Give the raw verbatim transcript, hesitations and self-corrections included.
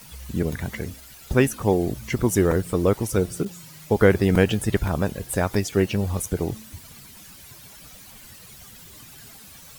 Yuin Country. Please call triple zero for local services or go to the emergency department at Southeast Regional Hospital.